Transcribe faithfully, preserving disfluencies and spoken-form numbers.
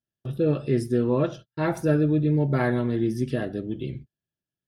ازدواج حرف زده بودیم و برنامه ریزی کرده بودیم.